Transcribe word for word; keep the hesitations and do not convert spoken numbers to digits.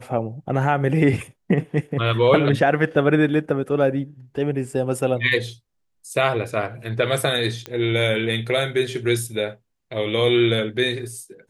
افهمه انا هعمل ايه. ما انا انا بقول مش لك. عارف التمارين اللي انت بتقولها دي بتعمل ازاي مثلا. ماشي، سهله سهله. انت مثلا الانكلاين بنش بريس ده، او اللي هو البنش